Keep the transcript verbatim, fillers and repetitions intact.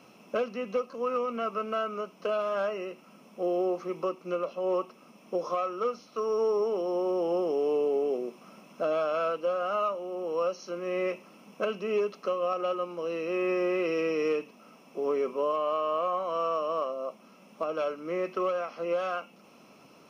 الجدك عيون ابن متاعي وفي بطن الحوت وخلصته هذا هو اسمي الجدك على المريض ويبقى على الميت ويحيى